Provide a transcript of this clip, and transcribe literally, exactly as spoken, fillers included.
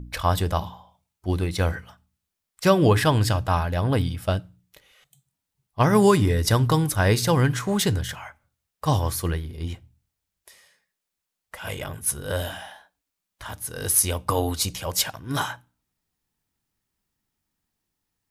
察觉到不对劲儿了，将我上下打量了一番，而我也将刚才萧然出现的事儿告诉了爷爷。看样子他这是要勾起条墙了。